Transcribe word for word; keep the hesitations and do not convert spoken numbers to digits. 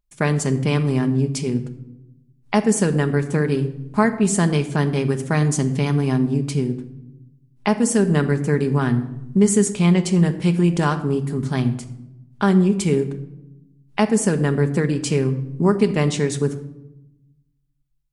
Friends and family on YouTube. Episode number thirty, Part B, Sunday Fun Day with Friends and Family on YouTube. Episode number thirty-one, Missus Canatuna Piggly Dog Meat Complaint. On YouTube. Episode number thirty-two, Work Adventures with